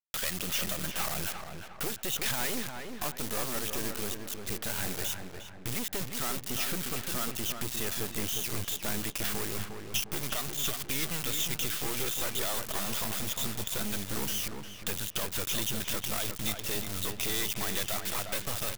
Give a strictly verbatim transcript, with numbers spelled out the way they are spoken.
trennt und fundamental. Grüß dich Kai, aus dem Börsenradiostudio grüßt Peter Heinrich. Wie lief denn zwanzig fünfundzwanzig bisher für dich und dein Wikifolio? Ich bin ganz zufrieden, das Wikifolio ist seit Jahresanfang fünfzehn Prozent im Plus. Das ist dort verglichen mit Vergleich, die Zinsen ist okay. Ich meine, der DAX hat besser